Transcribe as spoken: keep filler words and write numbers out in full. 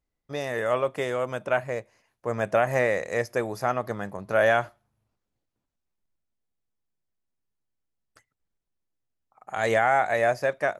Bien, yo lo que yo me traje, pues me traje este gusano que me encontré allá, allá, allá cerca.